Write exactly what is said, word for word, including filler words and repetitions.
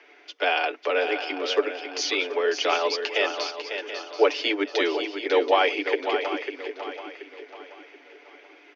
bad, but I think he was sort of seeing where Giles Kent, what he would do, you know, why he couldn't get by.